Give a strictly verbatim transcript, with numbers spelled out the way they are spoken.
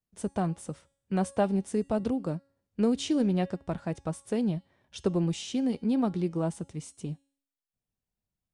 танцев, наставница и подруга, научила меня, как порхать по сцене, чтобы мужчины не могли глаз отвести.